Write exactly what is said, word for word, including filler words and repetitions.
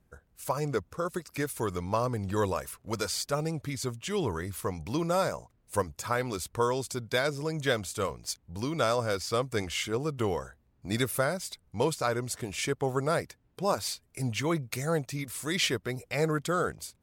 Find the perfect gift for the mom in your life with a stunning piece of jewelry from Blue Nile. From timeless pearls to dazzling gemstones, Blue Nile has something she'll adore. Need it fast? Most items can ship overnight. Plus, enjoy guaranteed free shipping and returns.